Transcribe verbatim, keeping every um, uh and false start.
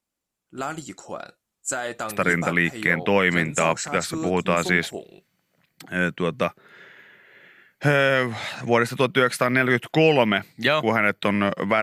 vastarintaliikkeen toimintaa. Tässä puhutaan siis äh, tuota, äh, vuodesta tuhatyhdeksänsataaneljäkymmentäkolme, Joo. kun hänet on